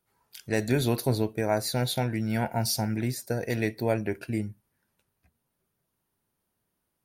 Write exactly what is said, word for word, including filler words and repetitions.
Les deux autres opérations sont l'Union ensembliste et l'Étoile de Klein.